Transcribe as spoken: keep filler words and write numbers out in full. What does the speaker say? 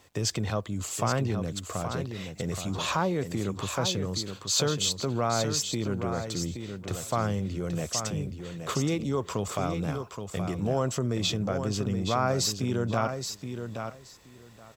This can help you find your next project. And if you hire theater professionals, search the Rise Theater Directory to find your next team. Create your profile now and get more information by visiting rise theater dot org.